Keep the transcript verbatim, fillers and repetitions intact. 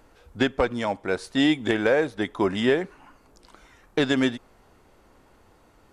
des paniers en plastique, des laisses, des colliers et des médicaments.